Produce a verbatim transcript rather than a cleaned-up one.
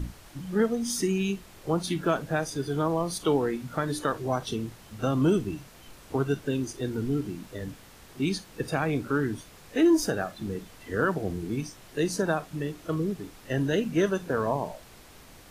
really see, once you've gotten past this, there's not a lot of story, you kind of start watching the movie for the things in the movie. And these Italian crews, they didn't set out to make terrible movies. They set out to make a movie. And they give it their all.